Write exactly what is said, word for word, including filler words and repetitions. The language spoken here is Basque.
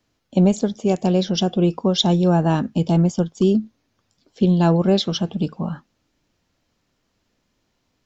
Hemezortzi atalez osaturiko saioa da eta hemezortzi film laburrez osaturikoa.